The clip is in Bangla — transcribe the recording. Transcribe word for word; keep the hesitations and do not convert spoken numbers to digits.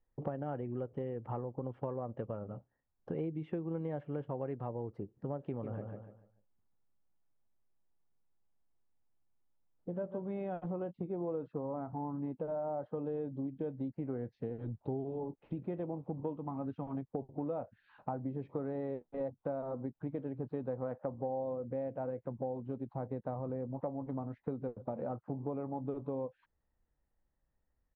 পায় না আর এগুলাতে ভালো কোনো ফলও আনতে পারে না। তো এই বিষয়গুলো নিয়ে আসলে সবারই ভাবা উচিত। তোমার কি মনে হয়? এটা তুমি আসলে ঠিকই বলেছো। এখন এটা আসলে দুইটা দিকই রয়েছে। তো ক্রিকেট এবং ফুটবল তো বাংলাদেশে অনেক পপুলার। আর বিশেষ করে একটা ক্রিকেটের ক্ষেত্রে দেখো, একটা বল ব্যাট আর একটা বল যদি থাকে তাহলে মোটামুটি মানুষ খেলতে পারে। আর ফুটবলের মধ্যে তো